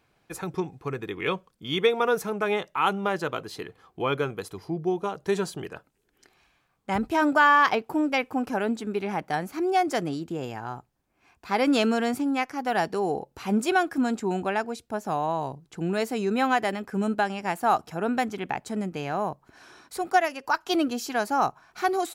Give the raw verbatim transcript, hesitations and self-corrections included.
상품 보내드리고요. 이백만 원 상당의 안마자 받으실 월간 베스트 후보가 되셨습니다. 남편과 알콩달콩 결혼 준비를 하던 삼 년 전의 일이에요. 다른 예물은 생략하더라도 반지만큼은 좋은 걸 하고 싶어서 종로에서 유명하다는 금은방에 가서 결혼 반지를 맞췄는데요. 손가락에 꽉 끼는 게 싫어서 한 호수